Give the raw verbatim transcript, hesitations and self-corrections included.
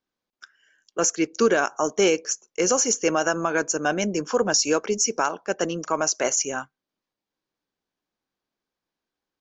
L'escriptura, el text, és el sistema d'emmagatzemament d'informació principal que tenim com a espècie.